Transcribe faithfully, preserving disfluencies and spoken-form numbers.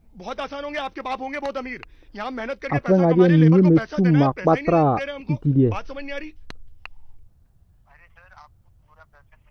बहुत आसान होंगे, आपके बाप होंगे बहुत अमीर, यहाँ मेहनत करके पैसा कमा रहे, लेबर को पैसा देना है, पैसा ही नहीं दे रहे हमको, बात समझ नहीं आ रही।